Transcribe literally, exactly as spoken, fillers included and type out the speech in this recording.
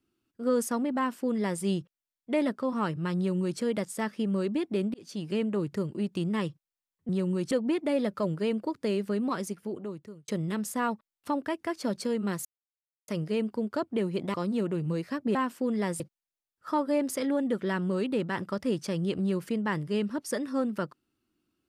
G sáu mươi ba Full là gì? Đây là câu hỏi mà nhiều người chơi đặt ra khi mới biết đến địa chỉ game đổi thưởng uy tín này. Nhiều người chưa biết đây là cổng game quốc tế với mọi dịch vụ đổi thưởng chuẩn năm sao, phong cách các trò chơi mà sảnh game cung cấp đều hiện đại có nhiều đổi mới khác biệt. Full là gì? Kho game sẽ luôn được làm mới để bạn có thể trải nghiệm nhiều phiên bản game hấp dẫn hơn và